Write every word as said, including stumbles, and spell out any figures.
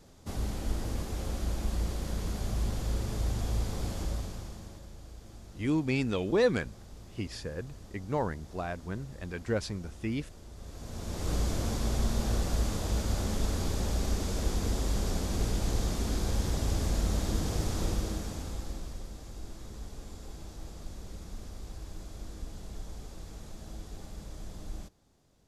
You mean the women, he said, ignoring Gladwin and addressing the thief.